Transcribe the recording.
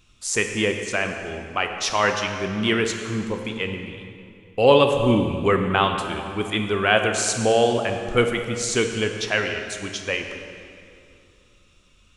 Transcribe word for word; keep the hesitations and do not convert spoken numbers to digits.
Set the example by charging the nearest group of the enemy, all of whom were mounted within the rather small and perfectly circular chariots which they